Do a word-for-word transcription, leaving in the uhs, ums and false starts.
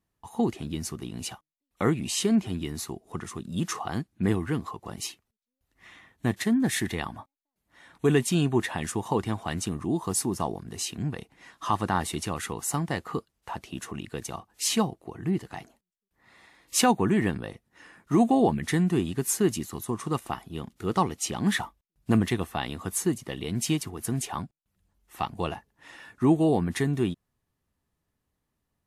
后天因素的影响，而与先天因素或者说遗传没有任何关系。那真的是这样吗？为了进一步阐述后天环境如何塑造我们的行为，哈佛大学教授桑代克他提出了一个叫效果律的概念。效果律认为，如果我们针对一个刺激所做出的反应得到了奖赏，那么这个反应和刺激的连接就会增强。反过来，如果我们针对